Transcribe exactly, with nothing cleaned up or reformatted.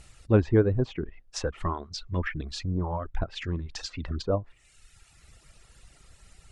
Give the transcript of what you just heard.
"Let us hear the history," said Franz, motioning Signor Pastrini to seat himself.